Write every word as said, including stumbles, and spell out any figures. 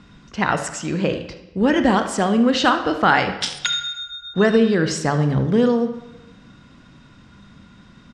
Tasks you hate. What about selling with Shopify? Whether you're selling a little